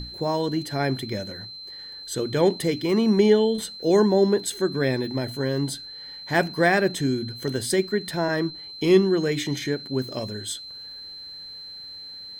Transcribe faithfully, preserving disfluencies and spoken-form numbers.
quality time together. So don't take any meals or moments for granted, my friends. Have gratitude for the sacred time in relationship with others.